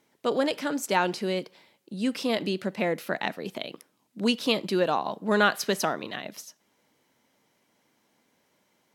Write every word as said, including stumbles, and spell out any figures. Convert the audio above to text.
But when it comes down to it, you can't be prepared for everything. We can't do it all. We're not Swiss Army knives.